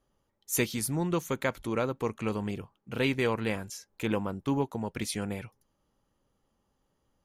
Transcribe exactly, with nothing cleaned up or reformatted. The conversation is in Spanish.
Segismundo fue capturado por Clodomiro, rey de Orleans, que lo mantuvo como prisionero.